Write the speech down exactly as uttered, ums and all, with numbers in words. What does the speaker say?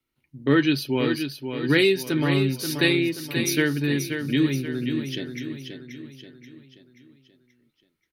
Burgess was, Burgess was raised was, among raised staid, conservative, conservative New England gentry.